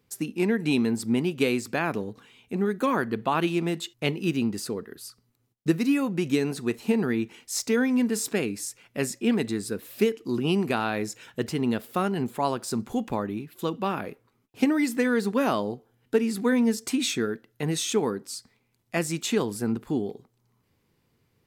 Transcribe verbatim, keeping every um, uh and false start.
the inner demon's many-gaze battle in regard to body image and eating disorders. The video begins with Henry staring into space as images of fit, lean guys attending a fun and frolicsome pool party float by. Henry's there as well, but he's wearing his t-shirt and his shorts as he chills in the pool.